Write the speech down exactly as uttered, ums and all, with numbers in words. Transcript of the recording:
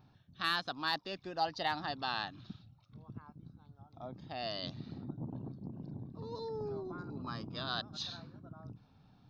hai sập mai tiết cứ đón trang hai bàn ok oh my god